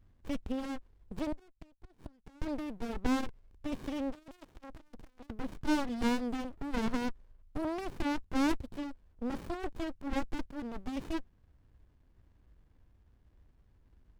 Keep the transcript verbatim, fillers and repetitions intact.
चिट्ठियां जिंदे टीपू सुल्तान दे दरबार ते श्रृंगेरी साधन बश्कार लेन देन होया है। उन्नीस सौ आठ च मसूर के पुरातत्व निदेशक